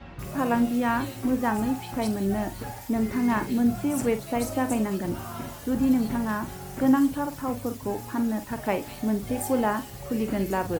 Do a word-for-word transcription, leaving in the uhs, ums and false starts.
फालांगिया मोजाङै फिथाइ मोननो नोंथाङा मोनसे वेबसाइट जागायनांगोन। जुदि नोंथाङा गोनांथार थावफोरखौ फान्नो थाखाय मोनसे गला खुलिगोनब्लाबो।